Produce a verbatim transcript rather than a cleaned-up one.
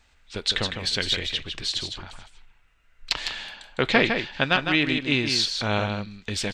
that's currently associated with this toolpath. Okay, and that really is um, is